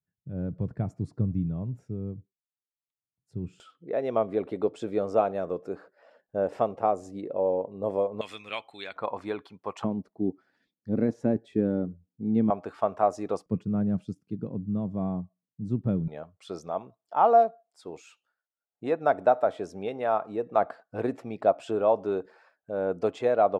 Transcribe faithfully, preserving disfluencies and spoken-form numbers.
podcastu Skądinąd. Cóż. Ja nie mam wielkiego przywiązania do tych fantazji o nowo, nowym roku jako o wielkim początku, resecie. Nie mam tych fantazji rozpoczynania wszystkiego od nowa zupełnie, przyznam. Ale cóż, jednak data się zmienia, jednak rytmika przyrody dociera do